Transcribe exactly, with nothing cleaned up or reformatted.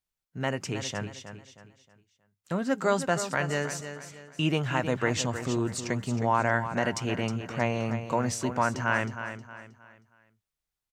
Meditation. Know what a girl's best friend is? Eating high vibrational foods, drinking water, meditating, praying, going to sleep on time.